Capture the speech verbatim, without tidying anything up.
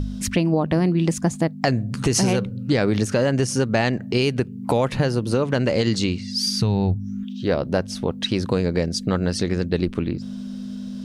spraying water, and we'll discuss that. And this ahead. is a yeah, we'll discuss. And this is a ban A the court has observed and the L G. So yeah, that's what he's going against, not necessarily the Delhi police.